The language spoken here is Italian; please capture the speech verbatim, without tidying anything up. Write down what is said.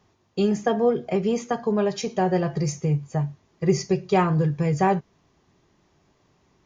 Istanbul è vista come la città della tristezza, rispecchiando il paesaggio